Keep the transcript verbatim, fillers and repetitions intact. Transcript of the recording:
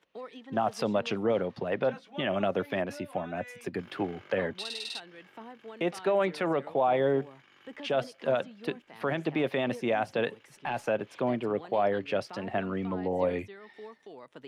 Not so much in Rotoplay, but, you know, in other fantasy formats, it's a good tool there. It's going to require just uh, to, for him to be a fantasy asset, asset, it's going to require Justin Henry Malloy